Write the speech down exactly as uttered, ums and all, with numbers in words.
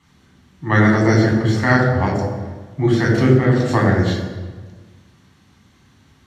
Maar nadat hij zich misdragen had, moest hij terug naar de gevangenis.